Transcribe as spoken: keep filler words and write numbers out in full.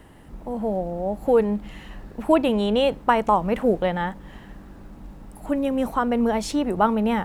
โอ้โหคุณพูดอย่างนี้นี่ไปต่อไม่ถูกเลยนะคุณยังมีความเป็นมืออาชีพอยู่บ้างไหมเนี่ย